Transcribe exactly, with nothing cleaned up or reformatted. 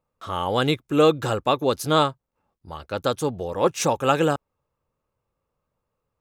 हांव आनीक प्लग घालपाक वचना. म्हाका ताचो बरोच शॉक लागला.